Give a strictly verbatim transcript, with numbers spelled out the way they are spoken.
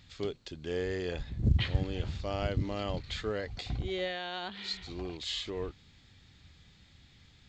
foot today. Uh, only a five mile trek. Yeah. Just a little short